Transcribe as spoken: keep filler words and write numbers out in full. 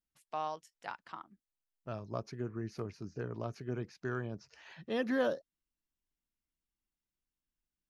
bald dot com. Oh, lots of good resources there. Lots of good experience. Andrea,